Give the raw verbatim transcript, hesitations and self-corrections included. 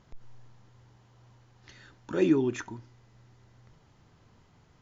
про елочку